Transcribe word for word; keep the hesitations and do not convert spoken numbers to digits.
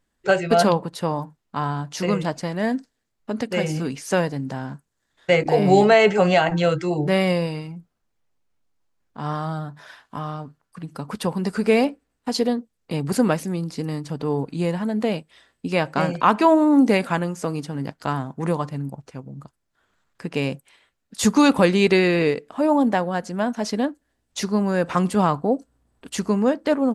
하지만, 그쵸, 그쵸. 아, 죽음 네, 자체는 선택할 수 네, 있어야 된다. 네, 꼭 네, 몸의 병이 아니어도, 네. 아, 아, 그러니까, 그쵸. 근데 그게 사실은, 예, 무슨 말씀인지는 저도 이해를 하는데, 이게 약간 네, 악용될 가능성이 저는 약간 우려가 되는 것 같아요, 뭔가. 그게 죽을 권리를 허용한다고 하지만 사실은 죽음을 방조하고 또 죽음을 때로는